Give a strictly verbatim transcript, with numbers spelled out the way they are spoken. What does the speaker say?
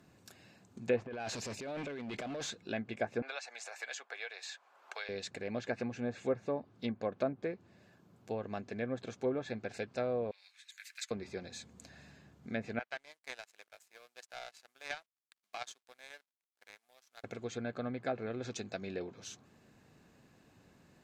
Desde la asociación reivindicamos la implicación de las administraciones superiores, pues creemos que hacemos un esfuerzo importante por mantener nuestros pueblos en perfectas, perfectas condiciones. Mencionar también que la celebración de esta asamblea va a suponer, creemos, una repercusión económica alrededor de los ochenta mil euros.